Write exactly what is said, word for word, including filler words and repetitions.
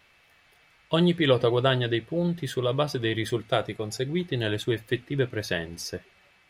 Ogni pilota guadagna dei punti sulla base dei risultati conseguiti nelle sue effettive presenze.